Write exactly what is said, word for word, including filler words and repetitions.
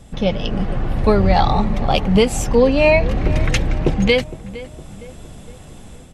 Kidding. For real. Like this school year, this